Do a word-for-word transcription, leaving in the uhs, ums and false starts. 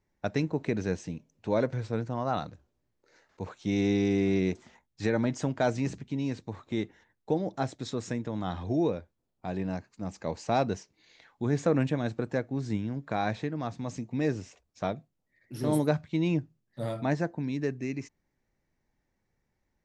Até em coqueiros é assim. Tu olha pro restaurante e não dá nada. Porque geralmente são casinhas pequenininhas, porque como as pessoas sentam na rua, ali na- nas calçadas, o restaurante é mais pra ter a cozinha, um caixa e no máximo umas cinco mesas, sabe? Então é um Justo. lugar pequenininho. Aham. Mas a comida é deles.